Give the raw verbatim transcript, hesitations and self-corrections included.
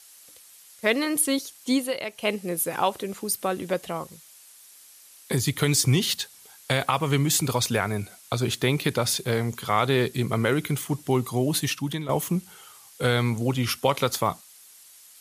Können sich diese Erkenntnisse auf den Fußball übertragen? Sie können es nicht, aber wir müssen daraus lernen. Also ich denke, dass ähm, gerade im American Football große Studien laufen, ähm, wo die Sportler zwar